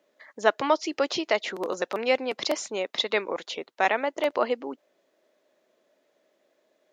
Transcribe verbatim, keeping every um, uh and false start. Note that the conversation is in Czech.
Za pomocí počítačů lze poměrně přesně předem určit parametry pohybu těla.